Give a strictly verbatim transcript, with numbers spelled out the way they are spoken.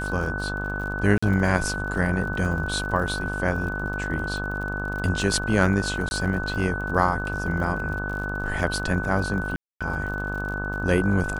floods, there is a massive granite dome sparsely feathered with trees. And just beyond this Yosemite rock is a mountain, perhaps ten thousand feet high, laden with